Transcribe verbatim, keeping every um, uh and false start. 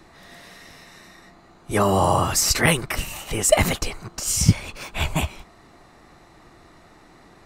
Your strength is evident.